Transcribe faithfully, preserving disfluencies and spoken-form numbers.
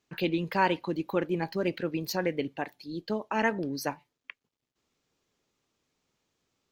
anche l'incarico di coordinatore provinciale del partito a Ragusa.